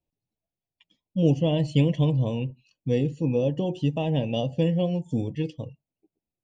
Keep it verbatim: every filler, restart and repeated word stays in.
木栓形成层为负责周皮发展的分生组织层。